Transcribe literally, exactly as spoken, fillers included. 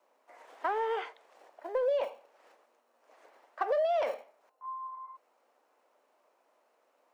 아, 감독님! 감독님!